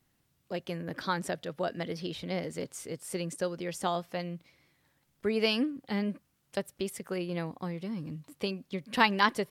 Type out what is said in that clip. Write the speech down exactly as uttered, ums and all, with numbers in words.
like in the concept of what meditation is. It's it's sitting still with yourself and breathing, and that's basically, you know, all you're doing. And think you're trying not to